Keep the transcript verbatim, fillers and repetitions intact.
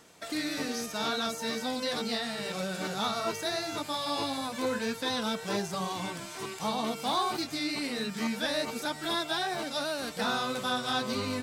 À la saison dernière, à ses enfants voulu faire un présent. Enfants, dit-il, buvez tous à plein verre, car le paradis